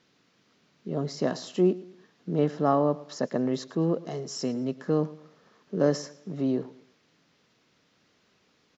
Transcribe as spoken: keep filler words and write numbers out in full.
Yong Siak Street, Mayflower Secondary School and Saint Nicholas View.